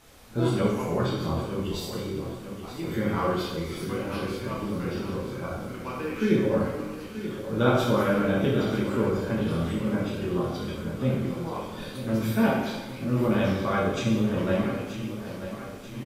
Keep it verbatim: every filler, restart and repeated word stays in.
There's no force, it's not no just force, if you're in outer space, you're going to outer space, pretty horrible. That's why I, mean, I think it's pretty cruel with pendulums. You can actually do lots of different things. And in fact, remember when I implied the changing of language?